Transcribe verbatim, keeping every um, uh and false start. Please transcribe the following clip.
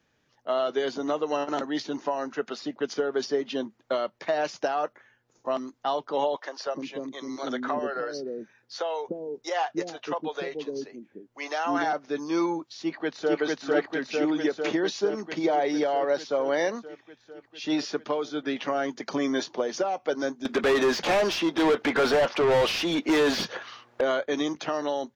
Uh, there's another one on a recent foreign trip. A Secret Service agent uh, passed out from alcohol consumption in one of the corridors. So, yeah, it's a troubled agency. We now have the new Secret Service Director, Julia Pearson, P I E R S O N. She's supposedly trying to clean this place up, and then the debate is, can she do it? Because, after all, she is uh, an internal